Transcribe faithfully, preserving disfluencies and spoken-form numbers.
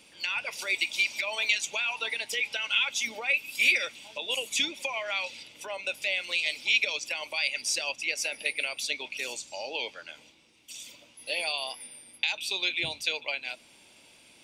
Not afraid to keep going as well. They're going to take down Achi right here. A little too far out from the family, and he goes down by himself. T S M picking up single kills all over now. They are absolutely on tilt right now.